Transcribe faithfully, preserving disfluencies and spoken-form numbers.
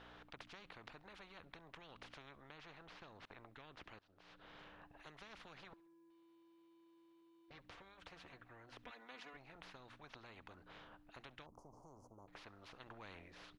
But Jacob had never yet been brought to measure himself in God's presence, and therefore he, he proved his ignorance by measuring himself with Laban and adopting his maxims and ways.